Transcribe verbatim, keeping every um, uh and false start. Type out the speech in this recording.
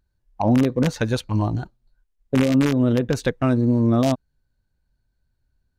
அவங்களே கூட சஜஸ்ட் பண்ணுவாங்க. இது வந்து இவங்க லேட்டஸ்ட் டெக்னாலஜினால